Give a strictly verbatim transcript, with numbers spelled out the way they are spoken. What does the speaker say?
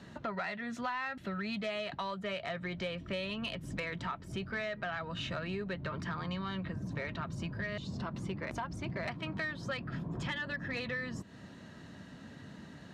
The Writer's Lab, three day, all day, every day thing. It's very top secret, but I will show you, but don't tell anyone because it's very top secret. It's just top secret. It's top secret. I think there's like ten other creators.